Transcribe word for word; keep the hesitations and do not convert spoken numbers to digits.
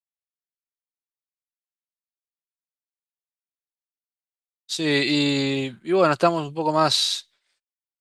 Sí, y, y bueno, estamos un poco más